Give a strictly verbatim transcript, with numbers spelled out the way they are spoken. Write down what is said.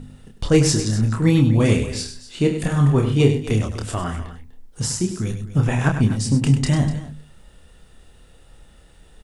Places in the green ways, she had found what he had failed to find, the secret of happiness and content.